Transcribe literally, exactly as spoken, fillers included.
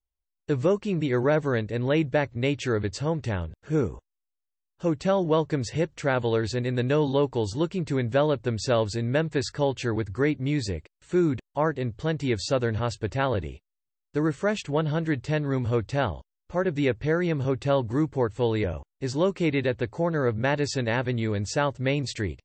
evoking the irreverent and laid-back nature of its hometown. Hu Hotel welcomes hip travelers and in-the-know locals looking to envelop themselves in Memphis culture with great music, food, art and plenty of Southern hospitality. The refreshed one hundred ten room hotel, part of the Aparium Hotel Group portfolio, is located at the corner of Madison Avenue and South Main Street,